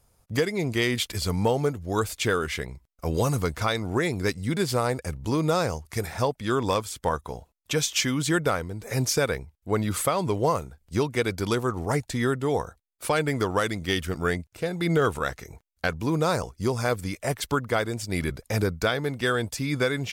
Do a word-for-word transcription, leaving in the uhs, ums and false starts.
Getting engaged is a moment worth cherishing. A one-of-a-kind ring that you design at Blue Nile can help your love sparkle. Just choose your diamond and setting. When you've found the one, you'll get it delivered right to your door. Finding the right engagement ring can be nerve-wracking. At Blue Nile, you'll have the expert guidance needed and a diamond guarantee that ensures